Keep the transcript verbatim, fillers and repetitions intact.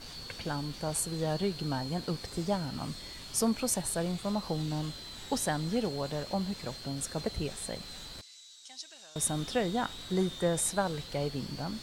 plantas via ryggmärgen upp till hjärnan som processar informationen och sen ger order om hur kroppen ska bete sig. Kanske behövs en tröja, lite svalka i vinden